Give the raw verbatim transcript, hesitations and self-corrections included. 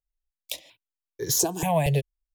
Somehow I ended